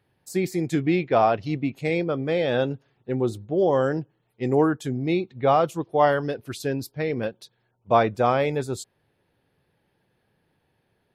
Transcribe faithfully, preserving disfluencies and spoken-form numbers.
ceasing to be God, he became a man and was born in order to meet God's requirement for sin's payment by dying as a